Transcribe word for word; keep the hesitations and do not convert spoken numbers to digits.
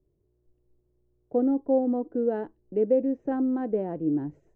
この項目はレベルさんまであります。